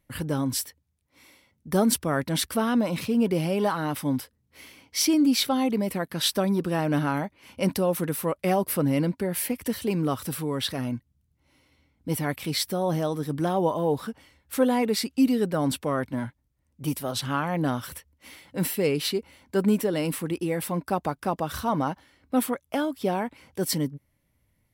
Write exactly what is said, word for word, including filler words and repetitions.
gedanst. Danspartners kwamen en gingen de hele avond. Cindy zwaaide met haar kastanjebruine haar en toverde voor elk van hen een perfecte glimlach tevoorschijn. Met haar kristalheldere blauwe ogen verleidde ze iedere danspartner. Dit was haar nacht. Een feestje dat niet alleen voor de eer van Kappa Kappa Gamma, maar voor elk jaar dat ze het